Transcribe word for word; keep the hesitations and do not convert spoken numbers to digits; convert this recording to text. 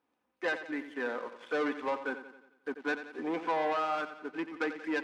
kerstliedje of zoiets was het. Het, werd in ieder geval, uh, het liep een beetje via